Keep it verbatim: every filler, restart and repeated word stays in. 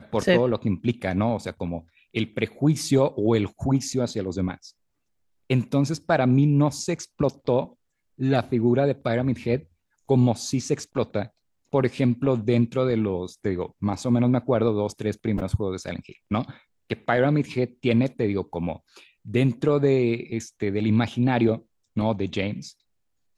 por sí. todo lo que implica, ¿no? O sea, como el prejuicio o el juicio hacia los demás. Entonces, para mí no se explotó la figura de Pyramid Head como sí se explota, por ejemplo, dentro de los, te digo, más o menos me acuerdo, dos, tres primeros juegos de Silent Hill, ¿no? Que Pyramid Head tiene, te digo, como dentro de, este, del imaginario, ¿no? De James,